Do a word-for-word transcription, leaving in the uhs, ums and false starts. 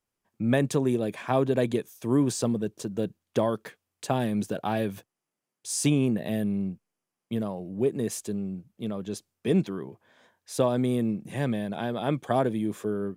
mentally, like, how did I get through some of the t- the dark times that I've seen and, you know, witnessed and, you know, just been through. So I mean, yeah, man, I'm I'm proud of you for